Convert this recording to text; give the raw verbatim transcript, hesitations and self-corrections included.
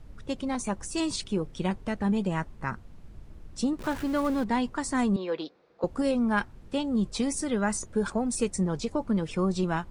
的な作戦指揮を嫌ったためであった。鎮火不能の大火災により、黒煙が天に中するワスプ本節の時刻の表示は